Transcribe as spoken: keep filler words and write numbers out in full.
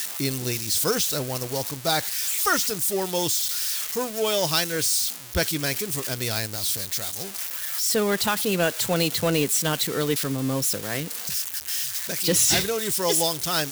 In Ladies First, I want to welcome back, first and foremost, Her Royal Highness Becky Mankin from M E I and Mouse Fan Travel. So we're talking about twenty twenty. It's not too early for mimosa, right? Becky, Just, I've known you for a long time,